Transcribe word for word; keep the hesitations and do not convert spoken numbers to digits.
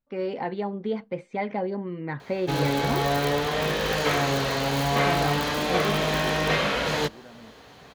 que había un día especial, que había una feria, ¿no? Bueno, eh, seguramente.